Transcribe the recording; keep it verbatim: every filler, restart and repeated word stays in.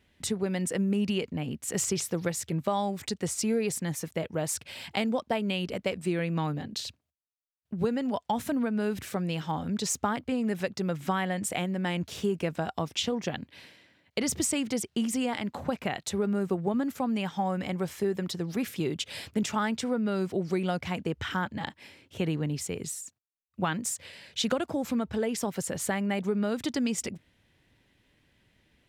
to women's immediate needs, assess the risk involved, the seriousness of that risk, and what they need at that very moment. Women were often removed from their home despite being the victim of violence and the main caregiver of children. It is perceived as easier and quicker to remove a woman from their home and refer them to the refuge than trying to remove or relocate their partner, Heriwini says. Once, she got a call from a police officer saying they'd removed a domestic